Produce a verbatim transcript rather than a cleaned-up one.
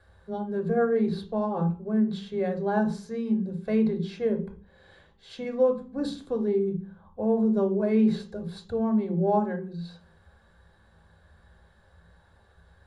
On the very spot whence she had last seen the fated ship, she looked wistfully over the waste of stormy waters.